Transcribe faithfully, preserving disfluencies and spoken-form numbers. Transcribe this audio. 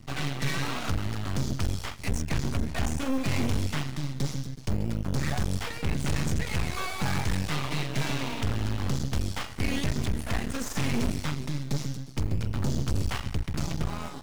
It's got the best of me. It's sixteen more. Electric fantasy.